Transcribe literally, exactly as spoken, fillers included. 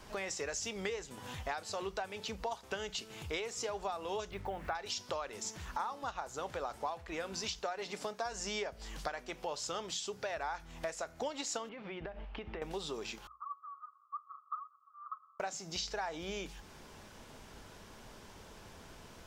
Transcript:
Conhecer a si mesmo é absolutamente importante. Esse é o valor de contar histórias. Há uma razão pela qual criamos histórias de fantasia, para que possamos superar essa condição de vida que temos hoje. Para se distrair,